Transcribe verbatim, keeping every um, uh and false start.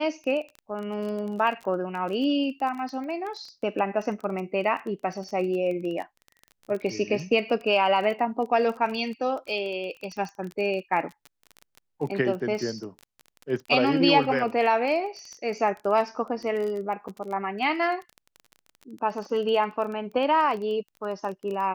es que con un barco de una horita más o menos te plantas en Formentera y pasas allí el día. Porque sí que es Ujú. cierto que al haber tan poco alojamiento eh, es bastante caro. Ok, te Entonces, entiendo. Es en para un ir y día como volver. te la ves, exacto, vas, coges el barco por la mañana, pasas el día en Formentera, allí puedes alquilar